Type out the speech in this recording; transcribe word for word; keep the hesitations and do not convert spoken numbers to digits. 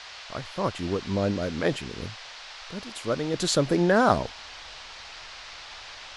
I thought you wouldn't mind my mentioning it, but it's running into something now.